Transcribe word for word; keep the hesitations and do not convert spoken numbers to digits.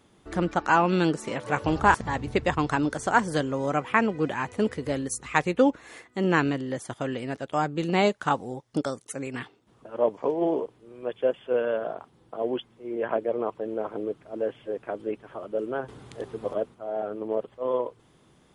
كم تقاوم من قصي إفراكم كأبي تبي خون كم قصاص زلوا ربحان وجوداتن كجلس حتيتو إنما السخول إن تتوابلنا كابو نقصلينا ربحو مشاس أوشتي هاجرنا فينا هنك على كابزي تفاضلنا تبغت نمرته